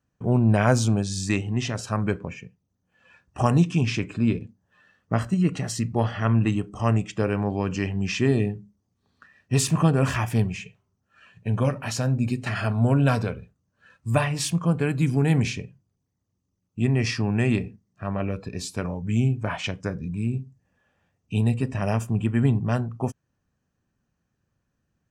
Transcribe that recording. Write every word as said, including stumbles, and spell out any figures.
اون نظم ذهنیش از هم بپاشه. پانیک این شکلیه. وقتی یه کسی با حمله پانیک داره مواجه میشه، حس میکنه داره خفه میشه، انگار اصلا دیگه تحمل نداره و حس میکنه داره دیوونه میشه. یه نشونه حملات اضطرابی، وحشت زدگی اینه که طرف میگه ببین من گفت